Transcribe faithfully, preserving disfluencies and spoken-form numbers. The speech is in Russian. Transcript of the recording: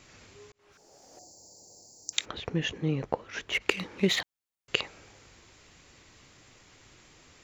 смешные кошечки и собаки.